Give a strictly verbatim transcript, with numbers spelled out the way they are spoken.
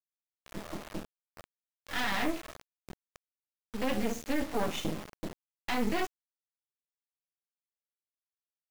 and the distal portion. And this